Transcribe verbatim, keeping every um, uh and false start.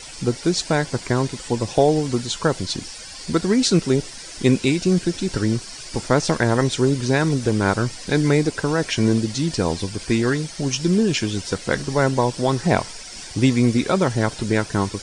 that this fact accounted for the whole of the discrepancy. But recently, in eighteen fifty-three, Professor Adams re-examined the matter and made a correction in the details of the theory which diminishes its effect by about one half, leaving the other half to be accounted